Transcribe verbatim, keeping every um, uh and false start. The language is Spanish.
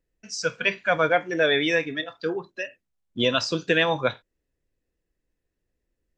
se ofrezca a pagarle la bebida que menos te guste. Y en azul tenemos Gastón.